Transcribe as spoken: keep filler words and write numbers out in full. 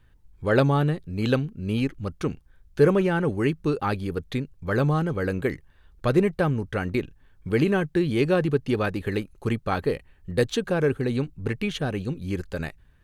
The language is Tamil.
வளமான நிலம், நீர் மற்றும் திறமையான உழைப்பு ஆகியவற்றின் வளமான வளங்கள் பதினெட்டாம் நூற்றாண்டில் வெளிநாட்டு ஏகாதிபத்தியவாதிகளை, குறிப்பாக டச்சுக்காரர்களையும் பிரிட்டிஷாரையும் ஈர்த்தன.